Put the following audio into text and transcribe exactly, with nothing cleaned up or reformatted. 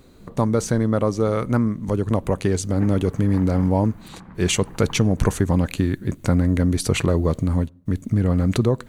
Tudtam beszélni, mert az nem vagyok napra kész benne, hogy ott mi minden van, és ott egy csomó profi van, aki itten engem biztos leugatna, hogy mit, miről nem tudok.